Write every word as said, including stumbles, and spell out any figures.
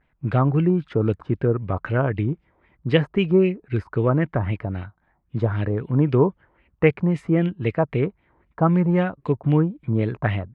ᱜᱟᱝᱜᱩᱞᱤ ᱪᱚᱞᱚᱛ ᱪᱤᱛᱟᱹᱨ ᱵᱟᱠᱷᱨᱟ ᱟᱹᱰᱤ ᱡᱟᱹᱥᱛᱤ ᱜᱮ ᱨᱟᱹᱥᱠᱟᱹᱣᱟᱱᱮ ᱛᱟᱦᱮᱸ ᱠᱟᱱᱟ, ᱡᱟᱦᱟᱸᱨᱮ ᱩᱱᱤ ᱫᱚ ᱴᱮᱠᱱᱤᱥᱤᱭᱟᱱ ᱞᱮᱠᱟᱛᱮ ᱠᱟᱹᱢᱤ ᱨᱮᱭᱟᱜ ᱠᱩᱠᱢᱩᱭ ᱧᱮᱞ ᱛᱟᱦᱮᱸᱫ ᱾